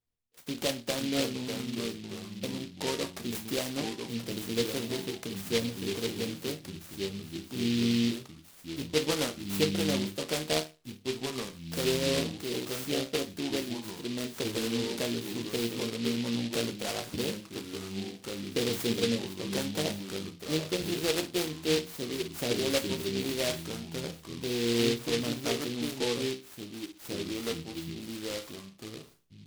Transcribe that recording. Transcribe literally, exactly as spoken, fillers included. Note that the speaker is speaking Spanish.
y cantando en un, en un coro cristiano, inteligencias de cristianos y creyentes. Y, y pues bueno, siempre me gustó cantar. Y pues bueno, creo que siempre tuve el instrumento, pero nunca lo supe y por lo mismo nunca lo trabajé. Pero siempre me gustó cantar. Y entonces de repente se salió la posibilidad de formar parte de un coro. Se dio la posibilidad